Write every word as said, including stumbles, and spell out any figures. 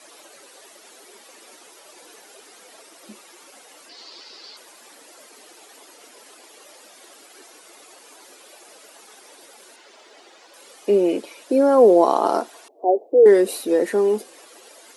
嗯，因为我还是学生，